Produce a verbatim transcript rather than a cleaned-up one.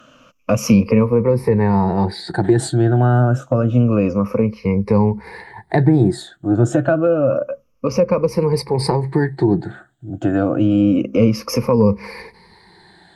Assim, que nem eu falei pra você, né? Eu acabei assumindo uma escola de inglês, uma franquia. Então, é bem isso. Você acaba, você acaba sendo responsável por tudo, entendeu? E é isso que você falou.